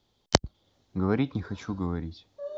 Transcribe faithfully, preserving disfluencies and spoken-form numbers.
говорить не хочу говорить